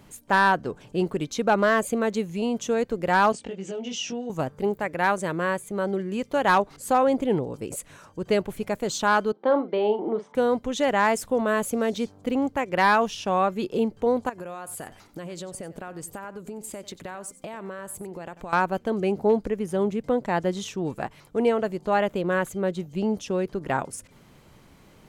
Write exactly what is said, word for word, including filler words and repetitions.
Estado. Em Curitiba, máxima de vinte e oito graus, previsão de chuva, trinta graus é a máxima no litoral, sol entre nuvens. O tempo fica fechado também nos Campos Gerais, com máxima de trinta graus, chove em Ponta Grossa. Na região central do estado, vinte e sete graus é a máxima em Guarapuava, também com previsão de pancada de chuva. União da Vitória tem máxima de vinte e oito graus.